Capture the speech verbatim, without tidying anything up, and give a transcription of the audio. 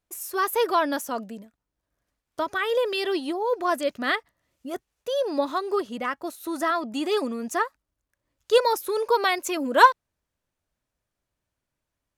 विश्वासै गर्न सक्दिनँ! तपाईँले मेरो यो बजेटमा यति महँगो हिराको सुझाउ दिँदै हुनुहुन्छ? के म सुनको मान्छे हुँ र?